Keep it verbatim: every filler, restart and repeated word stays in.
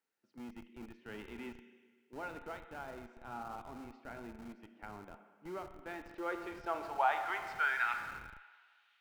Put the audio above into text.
music industry. It is one of the great days uh, on the Australian music calendar. New rock from Vance Joy, two songs away, Grin Spooner.